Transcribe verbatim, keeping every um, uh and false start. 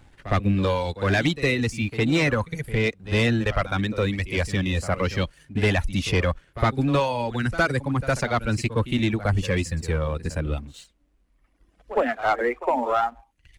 Facundo Colavite, él es ingeniero, jefe del Departamento de Investigación y Desarrollo del Astillero. Facundo, buenas tardes, ¿cómo estás? Acá Francisco Gil y Lucas Villavicencio, te saludamos. Buenas tardes, ¿cómo va?